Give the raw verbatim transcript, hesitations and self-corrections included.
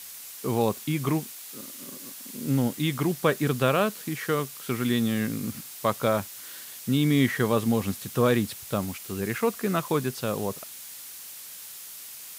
Вот. И гру ну, и группа Ирдорат еще, к сожалению, пока не имеющая возможности творить, потому что за решеткой находится. Вот.